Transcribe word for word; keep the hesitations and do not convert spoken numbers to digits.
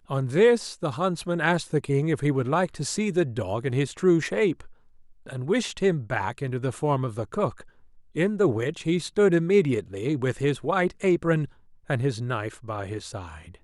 On this the huntsman asked the king if he would like to see the dog in his true shape, and wished him back into the form of the cook, in the which he stood immediately with his white apron and his knife by his side.